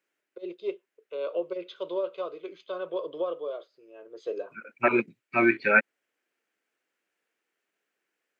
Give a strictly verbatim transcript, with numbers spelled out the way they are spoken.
Belki e, o Belçika duvar kağıdıyla üç tane bo- duvar boyarsın yani mesela. Tabii, tabii ki.